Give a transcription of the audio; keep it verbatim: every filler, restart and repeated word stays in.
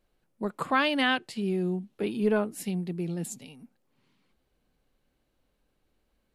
We're crying out to you, but you don't seem to be listening.